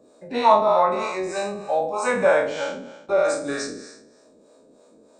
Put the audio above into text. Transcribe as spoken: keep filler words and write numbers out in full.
of the body is in opposite direction to the displacement.